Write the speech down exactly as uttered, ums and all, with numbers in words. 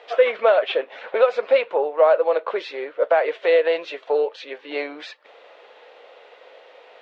Steve Merchant, we've got some people, right, that want to quiz you about your feelings, your thoughts, your views.